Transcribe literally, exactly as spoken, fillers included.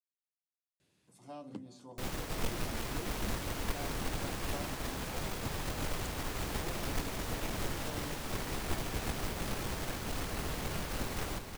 De vergadering is zoals